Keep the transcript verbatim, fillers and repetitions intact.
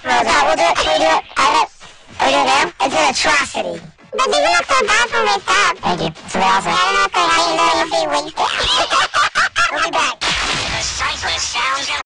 No, that, we'll do it, can we do it? Edit. Are we doing it now? It's an atrocity. But these are not so bad for my stuff. Thank you. So they also. I don't know if they're how you know if they waste it. We'll be back. The Cyclist sounds